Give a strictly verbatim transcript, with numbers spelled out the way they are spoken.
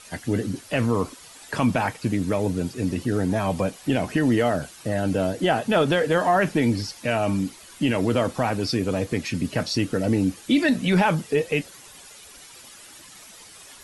would it ever come back to be relevant in the here and now? But, you know, here we are. And uh, yeah, no, there there are things, um, you know, with our privacy that I think should be kept secret. I mean, even you have it. it